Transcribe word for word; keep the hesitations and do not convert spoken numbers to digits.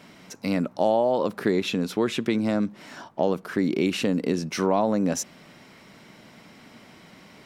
And all of creation is worshiping him. All of creation is drawing us